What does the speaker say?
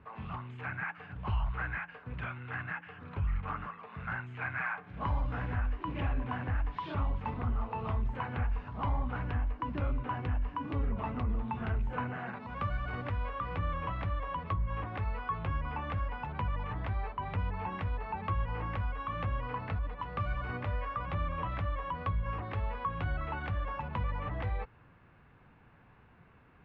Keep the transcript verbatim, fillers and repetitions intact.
Allah'ım sana, amene, dönmene, kurban olum ben sana. Amene, gelmene, şaltıman Allah'ım sana. Amene, dönmene, kurban olum ben sana.